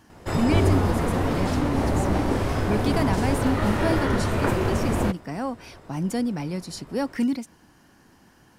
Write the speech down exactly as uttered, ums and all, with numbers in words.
동일진 곳에서는 좋습니다. 물기가 남아있으면 곰팡이가 더 쉽게 생길 수 있으니까요. 완전히 말려주시고요. 그늘에